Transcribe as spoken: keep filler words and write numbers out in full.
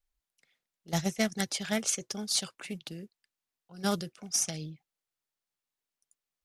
La réserve naturelle s'étend sur plus de au nord de Pont-Seille.